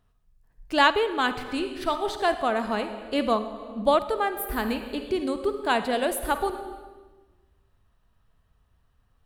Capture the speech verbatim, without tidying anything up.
ক্লাবের মাঠটি সংস্কার করা হয় এবং বর্তমান স্থানে একটি নতুন কার্যালয় স্থাপন করা হয়।